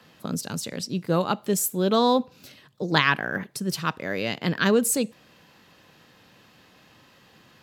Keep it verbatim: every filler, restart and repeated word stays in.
phones downstairs. You go up this little ladder to the top area. And I would say